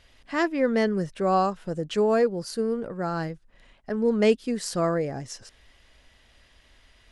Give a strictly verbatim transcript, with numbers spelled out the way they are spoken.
Have your men withdraw, for the joy will soon arrive, and will make you sorry, I suspect.